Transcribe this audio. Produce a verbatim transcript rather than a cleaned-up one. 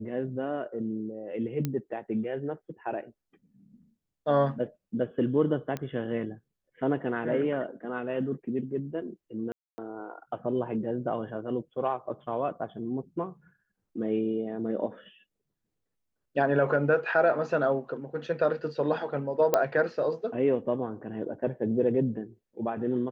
الجهاز ده ال- الهيد بتاعت الجهاز نفسه اتحرقت، اه بس بس البوردة بتاعتي شغالة. فأنا كان عليا كان عليا دور كبير جدا إن أنا أصلح الجهاز ده أو أشغله بسرعة في أسرع وقت عشان المصنع ما ي... ما يقفش. يعني لو كان ده اتحرق مثلا او ك- ما كنتش انت عرفت تصلحه، كان الموضوع بقى كارثه قصدك؟ أيوه طبعا كان هيبقى كارثة كبيرة جدا، وبعدين